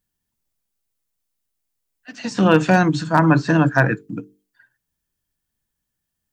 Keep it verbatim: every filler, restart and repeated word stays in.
هتحس إن فعلا بصفة عامة السينما اتحرقت.